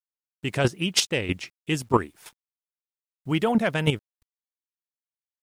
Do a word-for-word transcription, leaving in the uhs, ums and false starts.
because each stage is brief. We don't have any